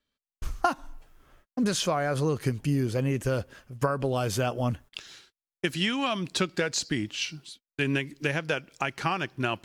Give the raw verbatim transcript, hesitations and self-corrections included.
Huh. I'm just sorry. I was a little confused. I needed to verbalize that one. If you um took that speech, then they, they have that iconic now